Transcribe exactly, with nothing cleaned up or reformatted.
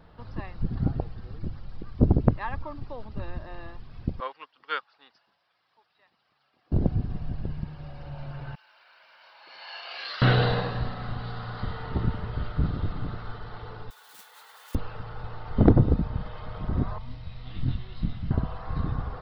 Nog zijn. Ja, dan komt de volgende. Uh... Bovenop de brug, of niet?